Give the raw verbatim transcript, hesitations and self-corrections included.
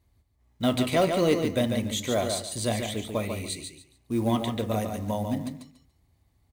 Now to calculate the bending stress is actually quite easy. We want to divide the moment